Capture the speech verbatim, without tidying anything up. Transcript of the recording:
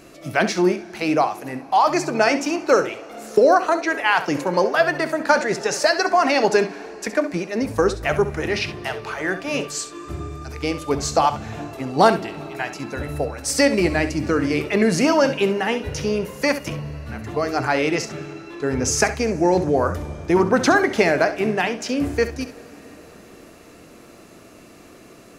eventually paid off. And in August of nineteen thirty, four hundred athletes from eleven different countries descended upon Hamilton to compete in the first ever British Empire Games. Now, the Games would stop in London in nineteen thirty-four, in Sydney in nineteen thirty-eight, and New Zealand in nineteen fifty. And after going on hiatus during the Second World War, they would return to Canada in nineteen fifty.